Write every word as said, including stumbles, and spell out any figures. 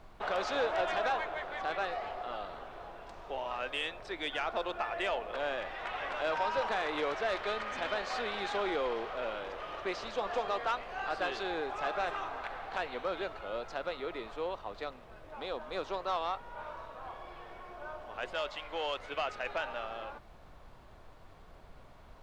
可是呃，裁判裁判呃，哇，连这个牙套都打掉了。对，呃，黄胜凯有在跟裁判示意说有呃被膝撞撞到裆啊，但是裁判看有没有认可，裁判有点说好像没有没有撞到啊。还是要经过执法裁判呢。